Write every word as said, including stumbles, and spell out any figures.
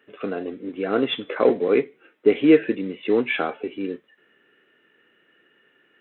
von einem indianischen Cowboy, der hier für die Mission Schafe hielt.